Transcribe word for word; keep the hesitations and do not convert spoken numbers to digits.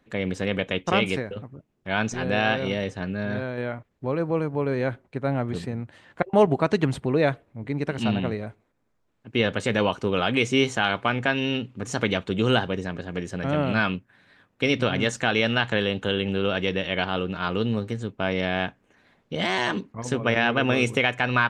kayak misalnya B T C Trans ya? gitu. Apa? Trans Ya, ada ya, ya. ya di sana. Ya, ya. Boleh, boleh, boleh ya. Kita ngabisin. Kan mall buka tuh jam sepuluh ya. Mungkin kita ke sana kali Mm. ya. Tapi ya pasti ada waktu lagi sih. Sarapan kan berarti sampai jam tujuh lah, berarti sampai sampai di sana jam Ah, enam. Mungkin itu aja mm-mm. sekalian lah keliling-keliling dulu aja daerah alun-alun mungkin supaya ya Oh, boleh, supaya apa boleh, boleh, boleh. mengistirahatkan mata